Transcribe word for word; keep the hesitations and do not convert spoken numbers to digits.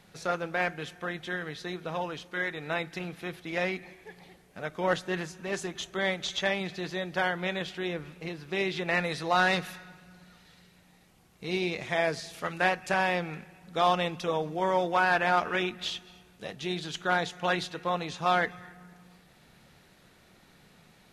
Southern Baptist preacher, received the Holy Spirit in nineteen fifty-eight. And of course, this, this experience changed his entire ministry, of his vision and his life. He has, from that time, gone into a worldwide outreach that Jesus Christ placed upon his heart.